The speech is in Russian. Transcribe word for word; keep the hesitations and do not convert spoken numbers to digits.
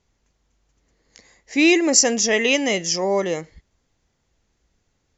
фильмы с анджелиной джоли